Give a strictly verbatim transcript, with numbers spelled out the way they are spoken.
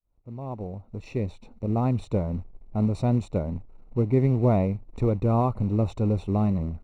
The marble, the schist, the limestone, and the sandstone were giving way to a dark and lustreless lining.